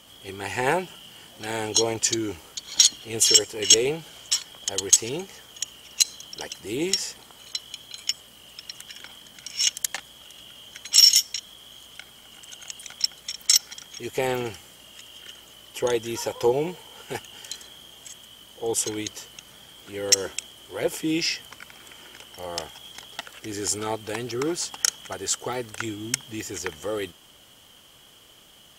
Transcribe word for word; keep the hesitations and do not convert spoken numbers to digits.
in my hand. Now I'm going to insert again everything like this. You can try this at home also with your red fish. Or this is not dangerous, but it's quite good. This is a very